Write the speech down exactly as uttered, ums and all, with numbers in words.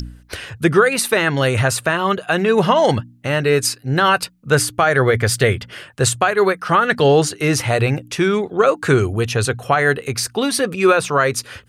The Grace family has found a new home, and it's not the Spiderwick estate. The Spiderwick Chronicles is heading to Roku, which has acquired exclusive U S rights